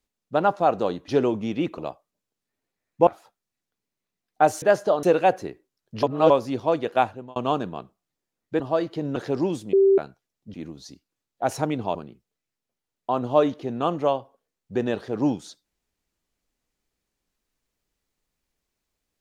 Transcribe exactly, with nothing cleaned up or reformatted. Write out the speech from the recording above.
و نه فردایی جلوگیری کلا باف از دست آن سرقت جانبازی های قهرمانانمان به آنهایی که نرخ روز می‌برند پیروزی. از همین ها کنیم آنهایی که نان را به نرخ روز